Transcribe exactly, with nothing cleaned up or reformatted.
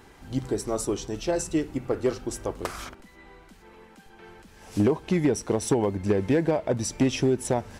гибкость носочной части и поддержку стопы. Легкий вес кроссовок для бега обеспечивается